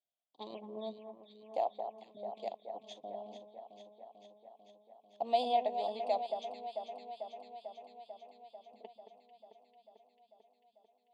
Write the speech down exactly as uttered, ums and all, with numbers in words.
उम, क्या पूछूँ क्या पूछूँ? अब मैं यहीं अटक जाऊँगी, क्या पूछूँ?